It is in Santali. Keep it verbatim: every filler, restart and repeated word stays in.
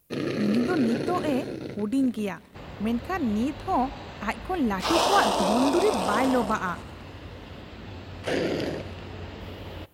ᱩᱱᱤ ᱫᱚ ᱱᱤᱛᱚᱜ ᱮ ᱦᱩᱰᱤᱧ ᱜᱮᱭᱟ, ᱢᱮᱱᱠᱷᱟᱱ ᱱᱤᱛ ᱦᱚᱸ ᱟᱡ ᱠᱷᱚᱱ ᱞᱟᱹᱴᱩ ᱠᱚᱣᱟᱜ ᱫᱷᱚᱱ ᱫᱩᱨᱤᱵ ᱵᱟᱭ ᱞᱚᱵᱷᱟᱜᱼᱟ ᱾